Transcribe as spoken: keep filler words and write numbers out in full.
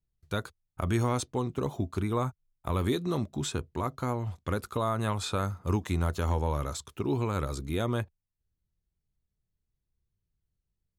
tak, aby ho aspoň trochu kryla, ale v jednom kuse plakal, predkláňal sa, ruky naťahovala raz k truhle, raz k jame